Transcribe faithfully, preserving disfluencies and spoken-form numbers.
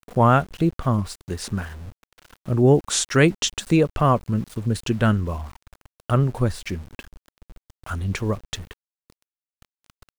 quietly past this man, and walked straight to the apartments of Mister Dunbar, unquestioned, uninterrupted.